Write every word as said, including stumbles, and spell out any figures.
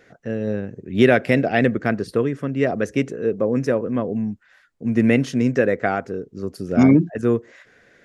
Äh, jeder kennt eine bekannte Story von dir, aber es geht äh, bei uns ja auch immer um, um den Menschen hinter der Karte sozusagen. Mhm. Also